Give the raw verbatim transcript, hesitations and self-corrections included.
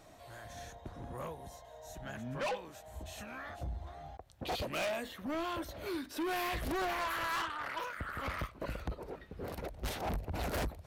Smash Bros. Smash Bros. Nope. Smash Smash Bros. Smash Bros.